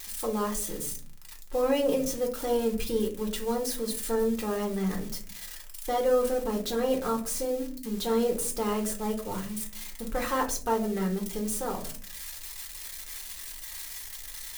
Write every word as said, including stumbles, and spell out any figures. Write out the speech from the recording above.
for losses, boring into the clay and peat which once was firm dry land, fed over by giant oxen and giant stags likewise, and perhaps by the mammoth himself.